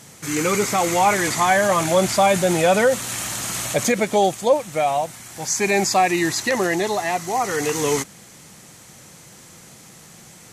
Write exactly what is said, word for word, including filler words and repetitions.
Do you notice how water is higher on one side than the other? A typical float valve will sit inside of your skimmer and it'll add water and it'll over